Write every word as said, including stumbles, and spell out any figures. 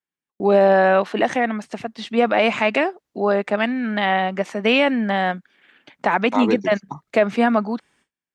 و وفي الآخر أنا ما استفدتش بيها بأي حاجة، وكمان جسديًا تعبتني تعبتِك جدًا، صح؟ كان فيها مجهود